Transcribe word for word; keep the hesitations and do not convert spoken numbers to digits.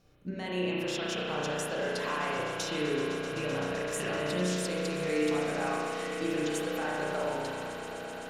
many infrastructure projects that are tied to the Olympics. And it's interesting to hear you talk about even just the fact that they'll